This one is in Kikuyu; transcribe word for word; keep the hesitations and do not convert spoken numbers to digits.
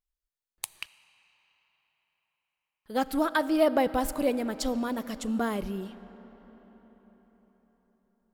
Gatua athire bypass kuria nyama choma na kachumbari.